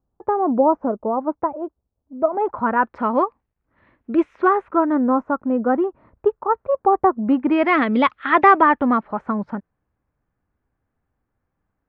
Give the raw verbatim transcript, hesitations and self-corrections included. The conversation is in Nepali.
कलकत्तामा बसहरूको अवस्था एकदमै खराब छ हो। विश्वास गर्न नसक्ने गरी ती कति पटक बिग्रिएर हामीलाई आधा बाटोमा फसाउँछन्।